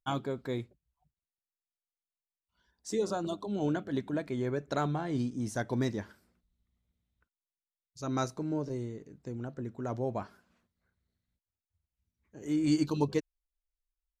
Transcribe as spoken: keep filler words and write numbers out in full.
Ah, ok, ok. Sí, o sea, no como una película que lleve trama y, y sea comedia. O sea, más como de, de una película boba. Y, y como que